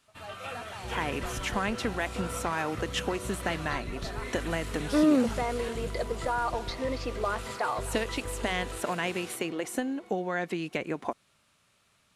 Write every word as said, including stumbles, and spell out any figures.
Trying to reconcile the choices they made that led them here. Mm. The family lived a bizarre alternative lifestyle. Search Expanse on A B C Listen or wherever you get your podcast.